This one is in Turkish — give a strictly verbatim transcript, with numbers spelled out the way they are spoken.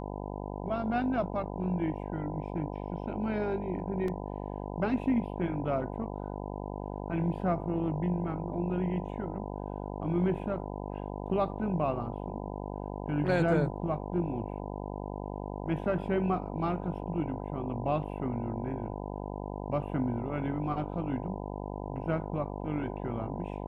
Ben, ben de apartmanı değişiyorum işin açıkçası ama yani hani ben şey isterim daha çok. Hani misafir olur bilmem ne onları geçiyorum. Ama mesela kulaklığım bağlansın. Şöyle Evet, güzel evet. bir kulaklığım olsun. Mesela şey ma- markası duydum şu anda. Bas sömürür nedir? Bas sömürür. Öyle bir marka duydum. Güzel kulaklıklar üretiyorlarmış.